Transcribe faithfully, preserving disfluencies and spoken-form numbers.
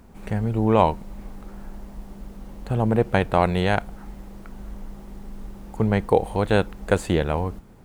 แกไม่รู้หรอกถ้าเราไม่ได้ไปตอนนี้คุณไมโกะเขาจะเกษียณแล้ว